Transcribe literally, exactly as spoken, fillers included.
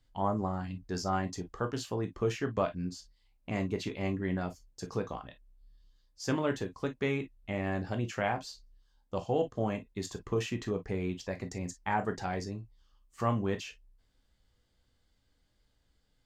online designed to purposefully push your buttons and get you angry enough to click on it. Similar to clickbait and honey traps, the whole point is to push you to a page that contains advertising from which